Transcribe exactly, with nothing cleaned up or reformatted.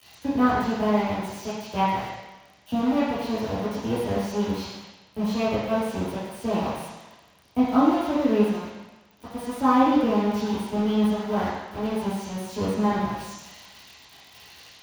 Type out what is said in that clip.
Sit not together and to stick together. Hand their pictures over to the association and share the proceeds of the sales. And only for the reason that the society guarantees the means of work and existence to its members.